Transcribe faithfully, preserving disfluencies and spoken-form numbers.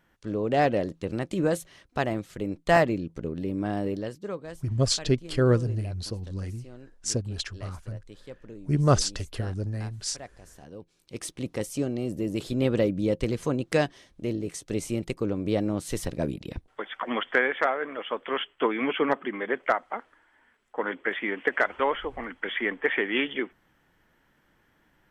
explorar alternativas para enfrentar el problema de las drogas. We must take care of the names, old lady, said Mister Boffin. We must take care of the names. Explicaciones desde Ginebra y vía telefónica del expresidente colombiano César Gaviria. Pues como ustedes saben, nosotros tuvimos una primera etapa con el presidente Cardoso, con el presidente Cedillo,